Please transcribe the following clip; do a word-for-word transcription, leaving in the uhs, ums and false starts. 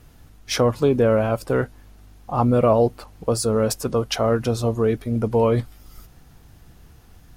Shortly thereafter, Amirault was arrested on charges of raping the boy.